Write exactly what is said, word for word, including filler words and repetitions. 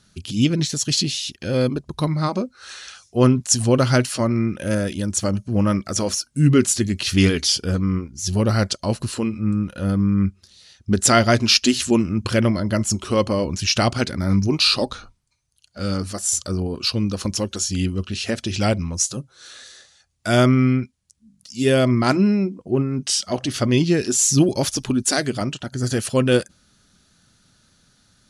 G, wenn ich das richtig äh, mitbekommen habe. Und sie wurde halt von äh, ihren zwei Mitbewohnern also aufs Übelste gequält. Ähm, sie wurde halt aufgefunden ähm, mit zahlreichen Stichwunden, Prellungen am ganzen Körper und sie starb halt an einem Wundschock, äh, was also schon davon zeugt, dass sie wirklich heftig leiden musste. Ähm, ihr Mann und auch die Familie ist so oft zur Polizei gerannt und hat gesagt, hey Freunde,